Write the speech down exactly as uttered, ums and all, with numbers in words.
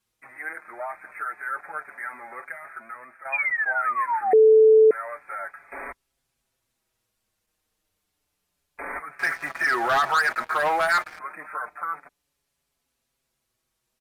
Units at Los Angeles Airport to be on the lookout for known felons flying in from L S X. Code sixty-two, robbery at the Prolapse, looking for a perp.